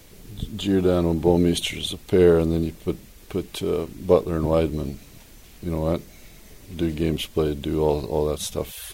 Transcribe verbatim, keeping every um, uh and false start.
Giordano and Baumeister as a pair, and then you put put uh, Butler and Weidman. You know what? Do games played, do all all that stuff